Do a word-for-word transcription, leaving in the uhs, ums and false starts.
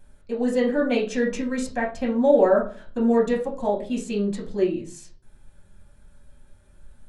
It was in her nature to respect him more the more difficult he seemed to please.